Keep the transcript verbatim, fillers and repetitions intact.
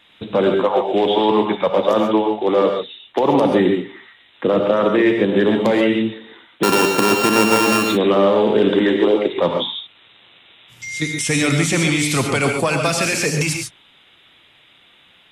parezca jocoso lo que está pasando o las formas de tratar de defender un país, pero creo que no hemos mencionado el riesgo en el que estamos. Sí, señor viceministro, pero ¿cuál va a ser ese discurso?